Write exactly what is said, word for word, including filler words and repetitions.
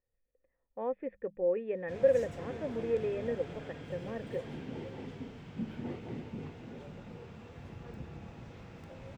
ஆஃபீஸ்க்கு போய் என் நண்பர்களை பார்க்க முடியலையேன்னு ரொம்ப கஷ்டமா இருக்கு.